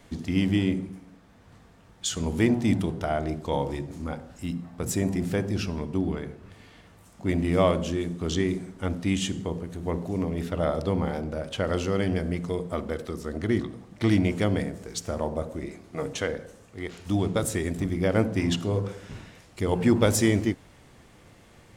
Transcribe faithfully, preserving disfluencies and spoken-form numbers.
positivi sono venti i totali Covid, ma i pazienti infetti sono due. Quindi oggi, così anticipo perché qualcuno mi farà la domanda, c'ha ragione il mio amico Alberto Zangrillo. Clinicamente sta roba qui non c'è, perché due pazienti vi garantisco che ho più pazienti